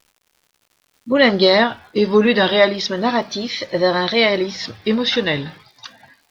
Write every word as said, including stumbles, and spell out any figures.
Boulanger évolue d'un réalisme narratif vers un réalisme émotionnel.